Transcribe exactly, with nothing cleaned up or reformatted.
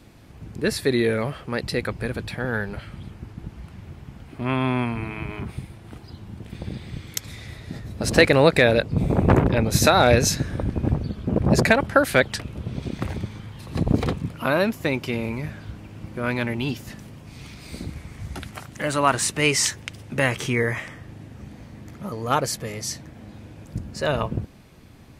This video might take a bit of a turn. Hmm. I was taking a look at it, and the size is kind of perfect. I'm thinking going underneath. There's a lot of space back here. A lot of space. So,